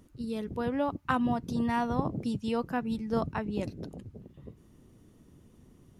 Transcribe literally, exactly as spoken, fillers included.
y el pueblo amotinado pidió cabildo abierto.